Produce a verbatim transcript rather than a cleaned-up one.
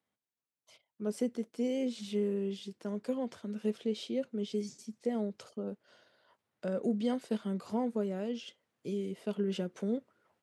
Bah, cet été, je j'étais encore en train de réfléchir, mais j'hésitais entre, heu ou bien faire un grand voyage et faire le Japon